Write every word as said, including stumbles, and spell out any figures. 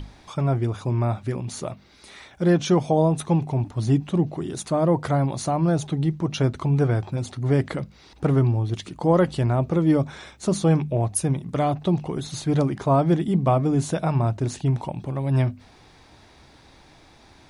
Johanna Wilhelma Wilmsa. Reč je o holandskom kompozitoru koji je stvarao krajem osamnaestog i početkom devetnaestog veka. Prvi muzički korak je napravio sa svojim ocem i bratom koji su svirali klavir i bavili se amaterskim komponovanjem.